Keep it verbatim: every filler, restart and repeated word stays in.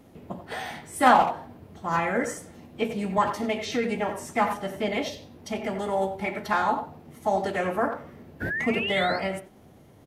So, pliers, if you want to make sure you don't scuff the finish, take a little paper towel, fold it over, put it there as